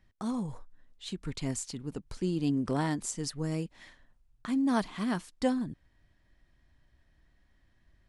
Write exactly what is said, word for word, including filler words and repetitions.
"Oh," she protested with a pleading glance his way, "I'm not half done."